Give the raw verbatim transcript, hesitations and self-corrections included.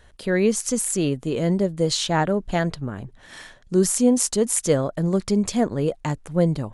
Curious to see the end of this shadow pantomime, Lucien stood still and looked intently at the window.